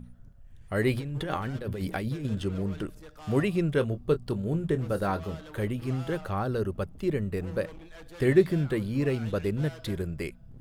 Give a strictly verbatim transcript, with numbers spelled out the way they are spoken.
அழிகின்ற ஆண்டவை ஐயைஞ்சு மூன்று மொழிகின்ற முப்பத்து மூன்றென்பதாகும் கழிகின்ற காலறு பத்திரண்டென்ப தெழுகின்ற ஈரைம்பதெண்ணற்றிருந்தே.